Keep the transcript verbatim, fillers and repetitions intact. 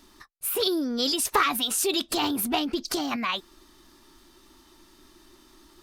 Sim, eles fazem shurikens bem pequenas.